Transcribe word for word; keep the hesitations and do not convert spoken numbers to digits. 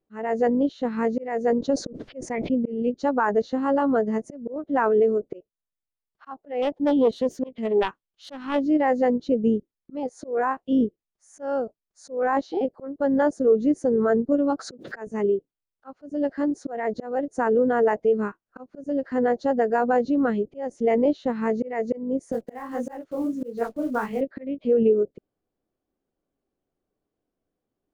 महाराजांनी शहाजीराजांच्या सुटकेसाठी दिल्लीच्या बादशहाला मधाचे बोट लावले होते. हा प्रयत्न यशस्वी ठरला. शहाजीराजांची दि. मे सोळा इ. स. सोळाशे एकोणपन्नास रोजी सन्मानपूर्वक सुटका झाली. अफजलखान स्वराज्यावर चालून आला तेव्हा अफजलखानाच्या दगाबाजी माहिती असल्याने शहाजीराजांनी सतरा हजार फौज विजापूर बाहेर खडी ठेवली होती.